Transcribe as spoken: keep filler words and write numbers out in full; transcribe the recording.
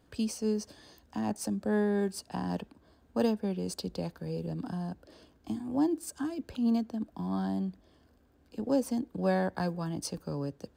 pieces, add some birds, add whatever it is to decorate them up. And once I painted them on, it wasn't where I wanted to go with the